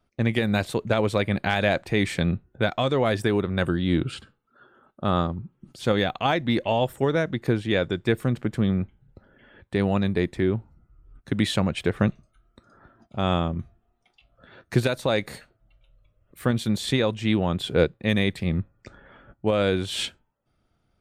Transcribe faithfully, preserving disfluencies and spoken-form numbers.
And again, that's that was like an adaptation that otherwise they would have never used. Um, so yeah, I'd be all for that because yeah, the difference between day one and day two could be so much different. Um, because that's like, for instance, C L G once at N A team was